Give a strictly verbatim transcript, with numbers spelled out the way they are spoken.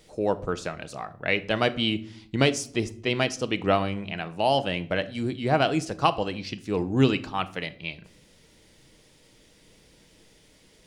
core personas are, right? There might be, you might, they, they might still be growing and evolving, but you you have at least a couple that you should feel really confident in.